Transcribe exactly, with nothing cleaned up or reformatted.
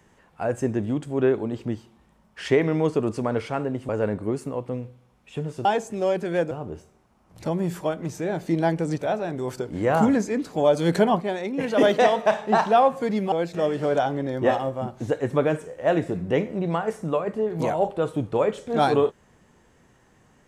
als sie interviewt wurde und ich mich schämen musste oder zu meiner Schande nicht bei seiner Größenordnung. Schön, dass du die meisten Leute werden da bist. Tommy, freut mich sehr. Vielen Dank, dass ich da sein durfte. Ja. Cooles Intro. Also wir können auch gerne Englisch, aber ich glaube, ich glaub, für die Deutsch, glaube ich, heute angenehmer. Ja, aber jetzt mal ganz ehrlich, so, denken die meisten Leute überhaupt, ja. dass du Deutsch bist? Nein. Oder?